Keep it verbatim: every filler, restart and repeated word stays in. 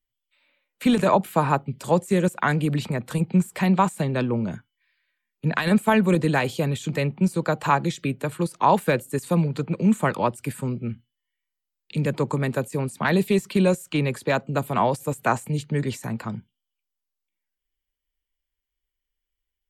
Viele der Opfer hatten trotz ihres angeblichen Ertrinkens kein Wasser in der Lunge. In einem Fall wurde die Leiche eines Studenten sogar Tage später flussaufwärts des vermuteten Unfallorts gefunden. In der Dokumentation Smiley Face Killers gehen Experten davon aus, dass das nicht möglich sein kann.